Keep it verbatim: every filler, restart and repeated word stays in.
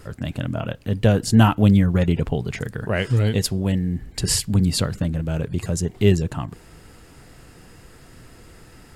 start thinking about it. It does it's not when you're ready to pull the trigger. Right, right. It's when to when you start thinking about it because it is a conversation.